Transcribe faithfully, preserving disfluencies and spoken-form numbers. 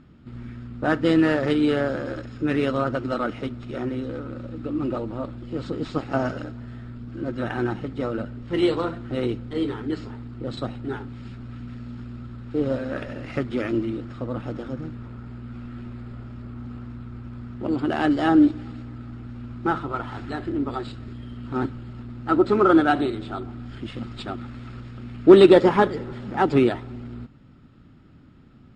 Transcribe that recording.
بعدين هي مريضة لا تقدر الحج، يعني من قلبها يصح ندفع عنها حجة ولا فريضة؟ أي أي نعم يصح يصح نعم. حجة عندي خبر أحد أخذها؟ والله الآن الآن ما خبر أحد، لكن نبغى ها أقول تمرنا بعدين إن شاء الله إن شاء الله. واللي قلت أحد عطيه إياه.